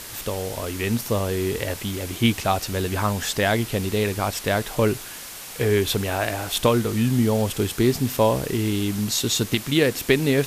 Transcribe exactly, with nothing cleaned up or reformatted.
står, og i Venstre øh, er, vi, er vi helt klar til valget. Vi har nogle stærke kandidater, vi har et stærkt hold, øh, som jeg er stolt og ydmyg over at stå i spidsen for. Øh, så, så det bliver et spændende